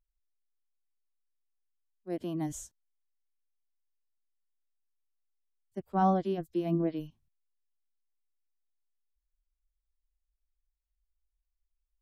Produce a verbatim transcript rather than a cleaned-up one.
Wittiness. The quality of being witty.